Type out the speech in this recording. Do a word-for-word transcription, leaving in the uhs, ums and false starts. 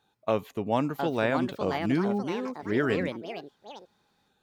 of the wonderful, of land, the wonderful of land of New Rearin.